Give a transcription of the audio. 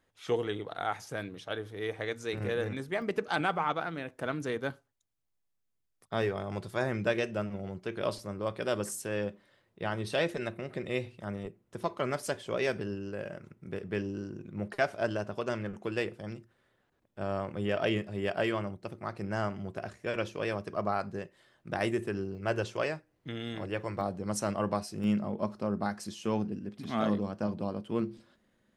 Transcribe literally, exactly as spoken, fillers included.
الشغل يبقى احسن، مش عارف ايه، حاجات زي كده امم. نسبيا بتبقى نابعة بقى من الكلام زي ده. ايوه انا متفاهم ده جدا ومنطقي اصلا اللي هو كده، بس آه، يعني شايف انك ممكن ايه يعني تفكر نفسك شويه بال ب- بالمكافاه اللي هتاخدها من الكليه، فاهمني؟ آه، هي أي هي ايوه انا متفق معاك انها متاخره شويه وهتبقى بعد بعيده المدى شويه، امم. وليكن بعد مثلا اربع سنين او اكتر، بعكس الشغل اللي ايوه. بتشتغله هتاخده على طول.